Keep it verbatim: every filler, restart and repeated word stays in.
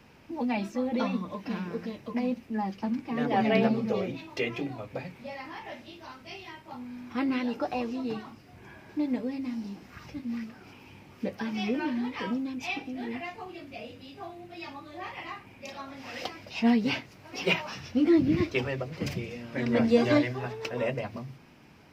của ngày xưa đi. Ờ, ok, à, ok, ok. Đây là tấm cá là ren rồi. Trẻ trung hoạt bát. Hoa nam gì có eo cái gì? Nó nữ hay nam gì? Cái nam. Được à, nữ mà tự nhiên nam sao eo vậy? Rồi dạ. Dạ. Nghỉ ngơi, nghỉ ngơi. Chị phải bấm cho chị. Mình về thôi. Để đẹp không?